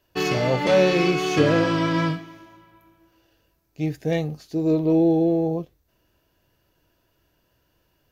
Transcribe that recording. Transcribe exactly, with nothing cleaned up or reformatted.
salvation. Give thanks to the Lord.